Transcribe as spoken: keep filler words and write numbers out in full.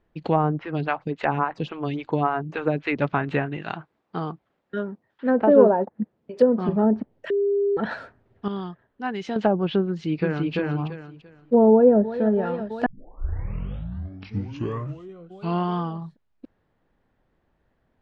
一关基本上回家就什么一关就在自己的房间里了。嗯嗯，那对我来说，你这种情况太嗯，那你现在不是自己一个人一个人吗？我我有舍友。啊。